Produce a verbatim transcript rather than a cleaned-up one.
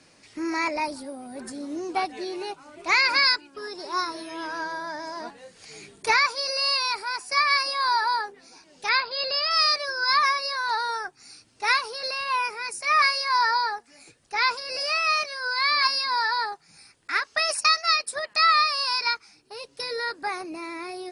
मलाई यो जिन्दगीले कहाँ पुर्यायो, कहिले हँसायो कहिले रुवायो, कहिले हँसायो कहिले रुवायो, आफैसँग छुटाएर एक्लो बनायो।